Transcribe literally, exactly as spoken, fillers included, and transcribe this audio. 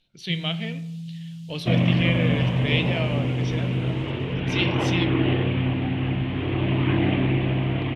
su imagen o su sticker estrella o lo que sea. Sí, sí.